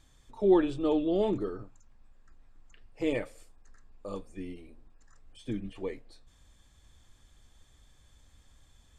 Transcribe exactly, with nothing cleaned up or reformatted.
chord is no longer half of the student's weight.